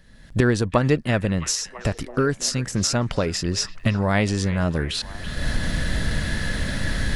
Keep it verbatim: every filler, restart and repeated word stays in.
There is abundant evidence that the Earth sinks in some places and rises in others.